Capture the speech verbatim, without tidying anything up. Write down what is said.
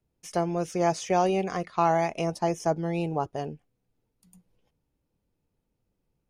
system was the Australian Ikara anti-submarine weapon.